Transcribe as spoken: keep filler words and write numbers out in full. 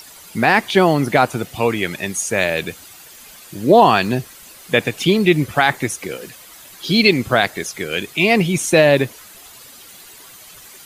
Mac Jones got to the podium and said, one, that the team didn't practice good. He didn't practice good. And he said